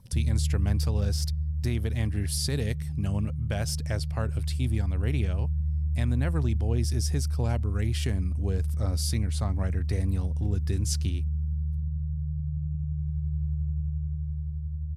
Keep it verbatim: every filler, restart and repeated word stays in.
multi-instrumentalist David Andrew Siddick, known best as part of T V on the Radio, and The Neverly Boys is his collaboration with uh, singer-songwriter Daniel Ladinsky.